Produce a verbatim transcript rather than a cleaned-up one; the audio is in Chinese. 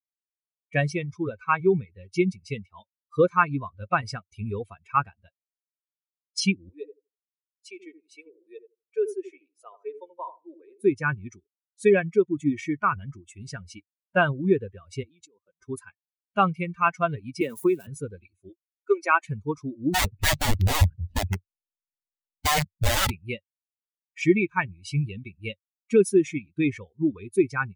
展现出了他优美的肩颈线条，和他以往的扮相挺有反差感的。七吴越，气质女星吴越，这次是以《扫黑风暴》入围最佳女主。虽然这部剧是大男主群像戏，但吴越的表现依旧很出彩。当天她穿了一件灰蓝色的礼服，更加衬托出吴越飘飘典雅的气质。严炳燕，实力派女星严炳燕，这次是以对手入围最佳女